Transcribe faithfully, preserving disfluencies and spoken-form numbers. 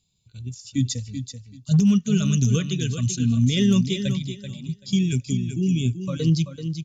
future future அது மட்டும் இல்லாம இந்த வெர்டிகல் ஃபங்க்ஷன் நம்ம மேல் நோக்கி கட்டிட்டே கட்டிட்டே கீழ் நோக்கி பூமியை கொடைஞ்சி கொடைஞ்சி